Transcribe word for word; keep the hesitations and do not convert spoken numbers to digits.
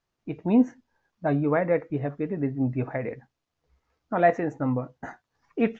It means the U I that we have created is being divided. Now license number. If